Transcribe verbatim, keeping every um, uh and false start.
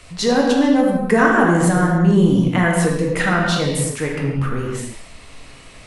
"Judgment of God is on me," answered the conscience-stricken priest.